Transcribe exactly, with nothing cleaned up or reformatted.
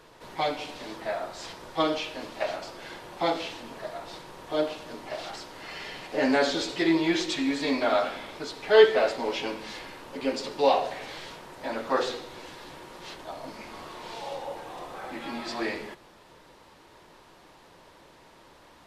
punch and pass, punch and pass, punch and pass, punch and pass. And that's just getting used to using uh, this parry pass motion against a block. And of course, um, you can easily